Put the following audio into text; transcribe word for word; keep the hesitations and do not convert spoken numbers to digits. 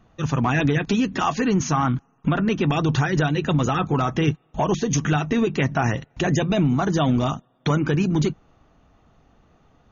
फरमाया गया कि ये काफिर इंसान मरने के बाद उठाए जाने का मजाक उड़ाते और उसे झुठलाते हुए कहता है, क्या जब मैं मर जाऊंगा तो अनकरीब मुझे